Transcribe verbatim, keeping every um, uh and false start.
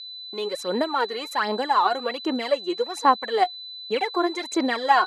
நீங்க சொன்ன மாதிரி சாயங்காலம் ஆறு மணிக்கு மேல எதுவும் சாப்பிடல. எடை குறைஞ்சிருச்சு நல்லா.